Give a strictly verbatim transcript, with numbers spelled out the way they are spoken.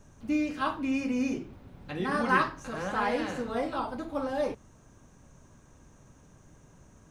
ดีครับดีดีอันนี้น่ารักสดใสสวยหล่อกันทุกคนเลย